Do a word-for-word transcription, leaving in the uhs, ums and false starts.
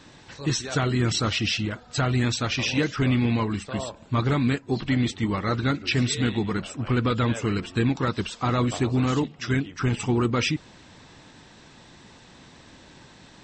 ეს ძალიან საშიშია, ძალიან საშიშია ჩვენი მომავლისთვის, მაგრამ მე ოპტიმისტი ვარ, რადგან ჩემს მეგობრებს, უფლებადამცველებს, დემოკრატებს არავის ეგუნა, რომ ჩვენ ჩვენ ცხოვრებაში